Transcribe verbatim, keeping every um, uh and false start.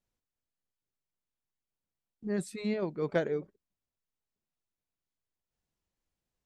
É, sim, eu, eu quero. Eu,